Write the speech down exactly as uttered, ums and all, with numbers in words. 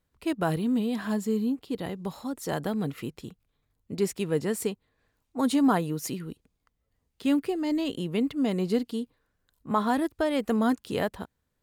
کے بارے میں حاضرین کی رائے بہت زیادہ منفی تھی، جس کی وجہ سے مجھے مایوسی ہوئی کیونکہ میں نے ایونٹ مینیجر کی مہارت پر اعتماد کیا تھا۔